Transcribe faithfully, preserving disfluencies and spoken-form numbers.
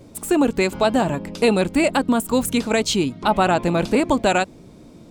С эм эр тэ в подарок. эм эр тэ от московских врачей. Аппарат эм эр тэ полтора.